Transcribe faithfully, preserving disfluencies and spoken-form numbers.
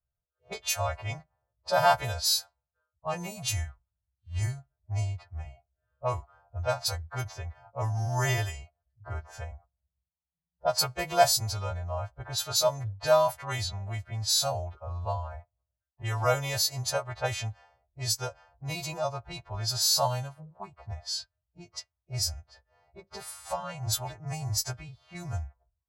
Hitchhiking to happiness. I need you. You need me. Oh, and that's a good thing. A really good thing. That's a big lesson to learn in life, because for some daft reason we've been sold a lie. The erroneous interpretation is that needing other people is a sign of weakness. It isn't. It defines what it means to be human.